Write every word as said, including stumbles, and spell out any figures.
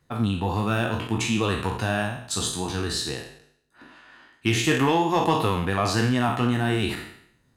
Dávní bohové odpočívali poté, co stvořili svět. Ještě dlouho potom byla země naplněna jejich